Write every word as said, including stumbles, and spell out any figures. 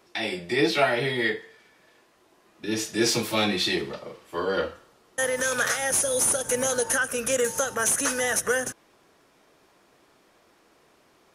Hey, this right here, this this some funny shit, bro. For real. On my asshole, sucking on the cock and getting fucked by ski mask, bruh.